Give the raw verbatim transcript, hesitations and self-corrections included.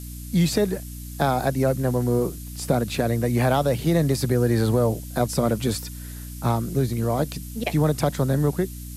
You said uh, at the opener when we were started chatting that you had other hidden disabilities as well outside of just um, losing your eye. Yeah. Do you want to touch on them real quick?